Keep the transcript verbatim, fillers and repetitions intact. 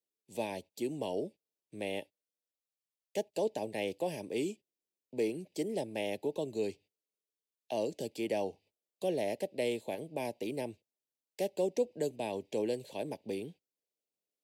và chữ mẫu, mẹ. Cách cấu tạo này có hàm ý biển chính là mẹ của con người. Ở thời kỳ đầu, có lẽ cách đây khoảng ba tỷ năm, các cấu trúc đơn bào trồi lên khỏi mặt biển.